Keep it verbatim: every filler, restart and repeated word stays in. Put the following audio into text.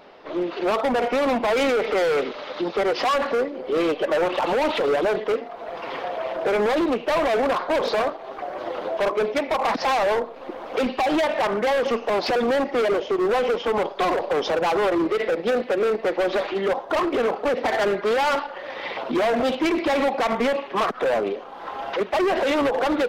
Nos ha convertido en un país eh, interesante, eh, que me gusta mucho, obviamente, pero me ha limitado en algunas cosas, porque el tiempo ha pasado, el país ha cambiado sustancialmente y a los uruguayos somos todos conservadores, independientemente de cosas, y los cambios nos cuesta cantidad, y admitir que algo cambió más todavía. El país ha tenido unos cambios